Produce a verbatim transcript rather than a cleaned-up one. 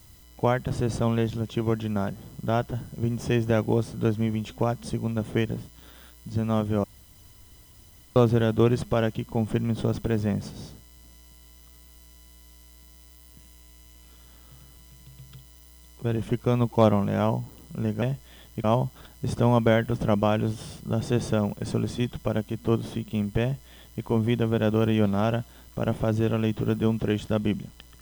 Quarta Sessão Legislativa Ordinária. Data: vinte e seis de agosto de dois mil e vinte e quatro, segunda-feira, dezenove horas. Aos vereadores para que confirmem suas presenças. Verificando o quórum leal, legal, legal, estão abertos os trabalhos da sessão. Eu solicito para que todos fiquem em pé e convido a vereadora Ionara para fazer a leitura de um trecho da Bíblia.